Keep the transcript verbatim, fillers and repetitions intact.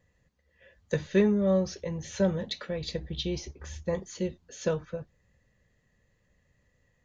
The fumaroles in the summit crater produce extensive sulfur.